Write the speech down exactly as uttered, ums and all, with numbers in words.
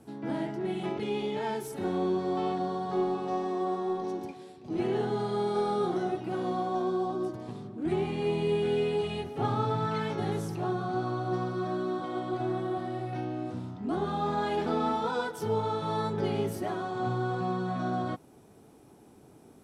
Let me be as gold, pure gold, refiner's fire, my heart's one desire.